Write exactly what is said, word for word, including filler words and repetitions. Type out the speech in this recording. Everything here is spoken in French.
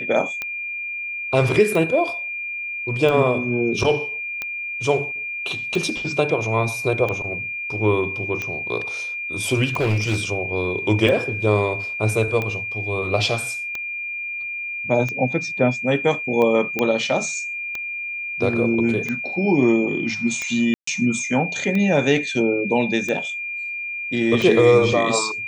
sniper. Un vrai sniper? Ou bien, Euh, genre, genre, que- quel type de sniper? Genre un sniper, genre, pour, euh, pour genre, euh, celui qu'on utilise, genre, euh, aux guerres, ou bien un sniper, genre, pour euh, la chasse? bah, en fait, c'était un sniper pour, euh, pour la chasse. D'accord, ok. Euh, du coup, euh, je me suis, je me suis entraîné avec euh, dans le désert et Ok, j'ai, euh, j'ai ben, essayé.